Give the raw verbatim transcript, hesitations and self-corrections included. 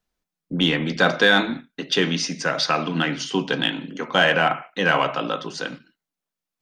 Bien bitartean, etxebizitza saldu nahi zutenen jokaera erabat aldatu zen.